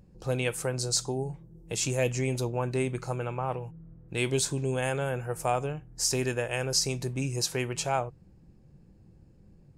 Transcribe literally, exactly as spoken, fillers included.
plenty of friends in school, and she had dreams of one day becoming a model. Neighbors who knew Anna and her father stated that Anna seemed to be his favorite child.